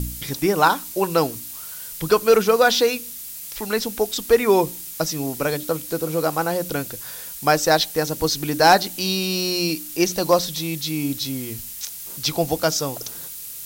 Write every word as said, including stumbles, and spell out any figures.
perder lá ou não? Porque o primeiro jogo eu achei o Fluminense um pouco superior. Assim, o Bragantino tava tentando jogar mais na retranca. Mas você acha que tem essa possibilidade? E esse negócio de, de, de, de convocação,